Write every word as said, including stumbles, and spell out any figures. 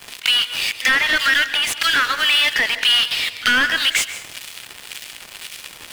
దానిలో మరో tea spoon ఆవు నెయ్యి కలిపి బాగా మిక్స్